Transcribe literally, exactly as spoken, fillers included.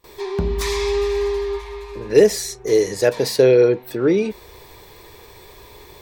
This is episode three.